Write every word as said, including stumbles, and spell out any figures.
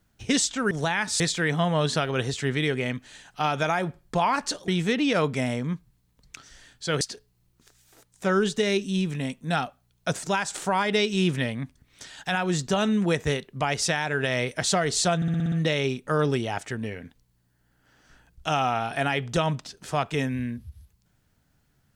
history, last History Homos, talk about a history video game, uh, that I bought a video game. So Thursday evening, no, uh, last Friday evening, and I was done with it by Saturday, uh, sorry, Sunday early afternoon. Uh, and I dumped fucking